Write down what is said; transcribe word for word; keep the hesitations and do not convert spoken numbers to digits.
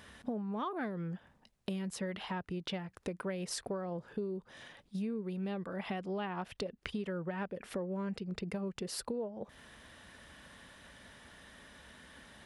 "Oh, Marm," answered Happy Jack the Gray Squirrel, who, you remember, had laughed at Peter Rabbit for wanting to go to school.